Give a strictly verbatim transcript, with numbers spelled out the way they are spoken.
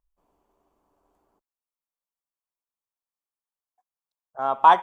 part